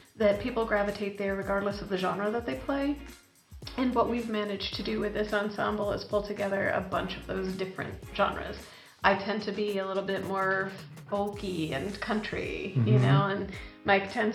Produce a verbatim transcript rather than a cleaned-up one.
that people gravitate there regardless of the genre that they play. And what we've managed to do with this ensemble is pull together a bunch of those different genres. I tend to be a little bit more folky and country, mm-hmm. you know, and Mike tends